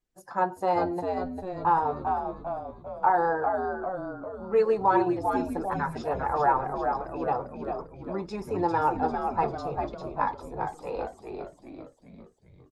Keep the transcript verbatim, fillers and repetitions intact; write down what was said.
Wisconsin um, are really wanting to see some action around, around you know, you know, reducing the amount of climate change impacts in our state.